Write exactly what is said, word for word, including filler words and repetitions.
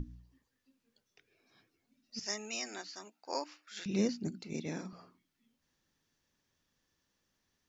замена замков в железных дверях